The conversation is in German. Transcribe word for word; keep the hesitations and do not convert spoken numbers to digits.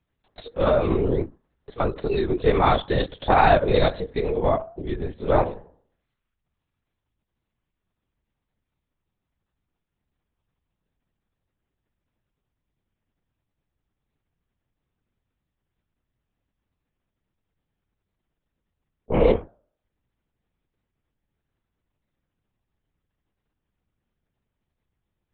ähm, und zu diesem Thema stehe ich total negativ gegenüber. Wie siehst du das? Mhm.